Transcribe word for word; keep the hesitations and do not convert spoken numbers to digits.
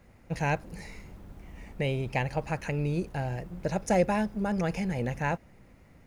ครับในการเข้าพักครั้งนี้เอ่อประทับใจบ้างมากน้อยแค่ไหนนะครับ